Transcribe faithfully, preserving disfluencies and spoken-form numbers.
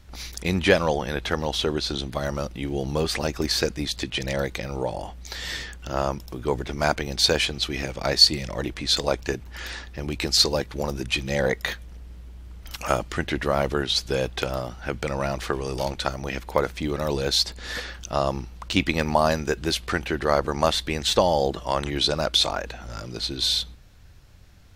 In general, in a terminal services environment, you will most likely set these to generic and raw. Um, we go over to mapping and sessions. We have I C and R D P selected, and we can select one of the generic uh, printer drivers that uh, have been around for a really long time. We have quite a few in our list, um, keeping in mind that this printer driver must be installed on your XenApp side. Um, this is